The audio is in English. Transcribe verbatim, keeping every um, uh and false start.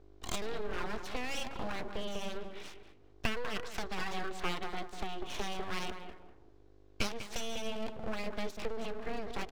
in the military or being in like civilian side of it, saying, hey, like, I see where this can be improved. Like,